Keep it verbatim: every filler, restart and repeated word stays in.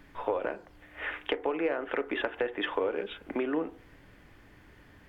χώρα και πολλοί άνθρωποι σε αυτές τις χώρες μιλούν